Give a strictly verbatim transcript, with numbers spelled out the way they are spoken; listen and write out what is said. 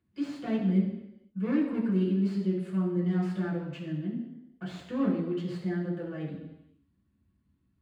This statement very quickly elicited from the now startled German a story which astounded the lady.